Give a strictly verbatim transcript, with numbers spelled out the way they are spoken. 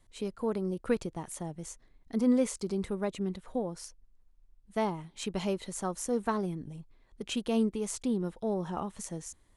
She accordingly quitted that service, and enlisted into a regiment of horse. There she behaved herself so valiantly that she gained the esteem of all her officers,